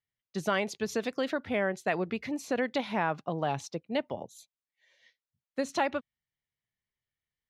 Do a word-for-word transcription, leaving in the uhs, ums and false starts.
designed specifically for parents that would be considered to have elastic nipples. This type of